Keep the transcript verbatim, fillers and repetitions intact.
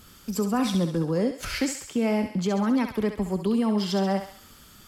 Bardzo ważne były wszystkie działania, które powodują, że